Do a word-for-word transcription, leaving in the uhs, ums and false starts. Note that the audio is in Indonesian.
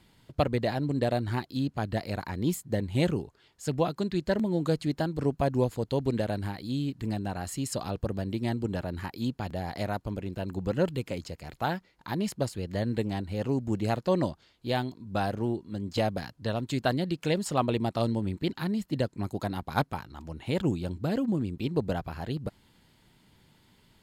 Perbedaan bundaran H I pada era Anies dan Heru. Sebuah akun Twitter mengunggah cuitan berupa dua foto bundaran H I dengan narasi soal perbandingan bundaran H I pada era pemerintahan Gubernur D K I Jakarta, Anies Baswedan dengan Heru Budi Hartono yang baru menjabat. Dalam cuitannya diklaim selama lima tahun memimpin, Anies tidak melakukan apa-apa, namun Heru yang baru memimpin beberapa hari